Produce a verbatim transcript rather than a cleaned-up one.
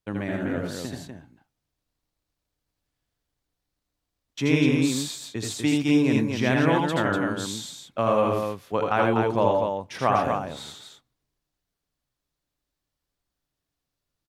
their manner of sin. James is speaking in general terms of what I will call trials.